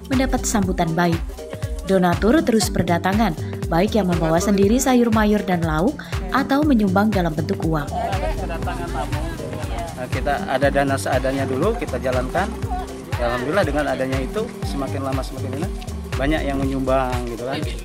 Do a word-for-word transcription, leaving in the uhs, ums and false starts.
mendapat sambutan baik. Donatur terus berdatangan, baik yang membawa sendiri sayur mayur dan lauk atau menyumbang dalam bentuk uang. Kedatangan tamu, kita ada dana seadanya dulu, kita jalankan. Alhamdulillah dengan adanya itu semakin lama semakin enak, banyak yang menyumbang gitu kan.